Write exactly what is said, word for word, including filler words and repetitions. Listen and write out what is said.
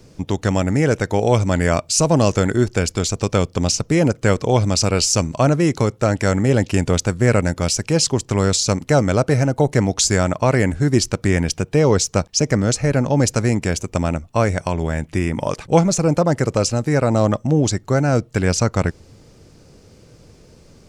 tukemaan Mieleteko-ohjelman ja Savonaltojen yhteistyössä toteuttamassa Pienet teot -ohjelmasarjassa aina viikoittain käyn mielenkiintoisten vieraiden kanssa keskustelua, jossa käymme läpi heidän kokemuksiaan arjen hyvistä pienistä teoista sekä myös heidän omista vinkkeistä tämän aihealueen tiimoilta. Ohjelmasarjan tämänkertaisena vieraana on muusikko ja näyttelijä Sakari